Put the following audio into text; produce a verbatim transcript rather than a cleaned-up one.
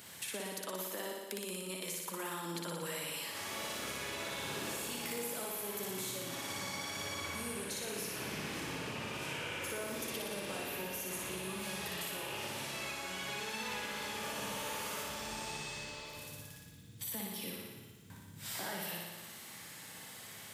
Tread of their being is ground away. Seekers of redemption, you were chosen. Thrown together by forces beyond your control. Thank you. I've